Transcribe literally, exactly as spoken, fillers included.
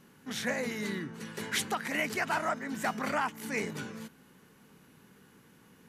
Что к реке торопимся, братцы!